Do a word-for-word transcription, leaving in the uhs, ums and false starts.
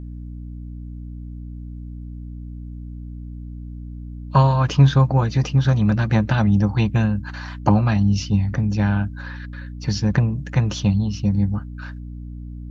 哦，听说过，就听说你们那边大米都会更饱满一些，更加就是更更甜一些，对吧？